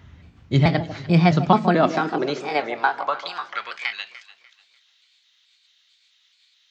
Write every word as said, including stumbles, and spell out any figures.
It has, a, it has a portfolio of strong companies and a remarkable team of global talent.